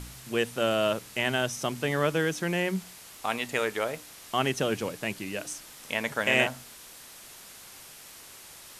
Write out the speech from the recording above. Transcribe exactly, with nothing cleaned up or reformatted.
with uh, Anna something or other is her name. Anya Taylor-Joy. Anya Taylor-Joy. Thank you. Yes. Anna Karenina. And,